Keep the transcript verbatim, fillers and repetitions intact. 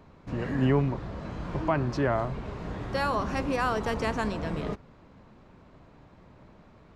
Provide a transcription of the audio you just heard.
你有半价？对啊，我 Happy Hour 再加上你的免。